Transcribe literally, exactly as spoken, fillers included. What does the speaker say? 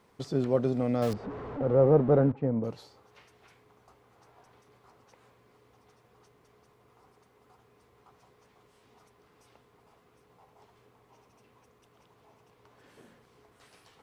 This is what is known as reverberant chambers.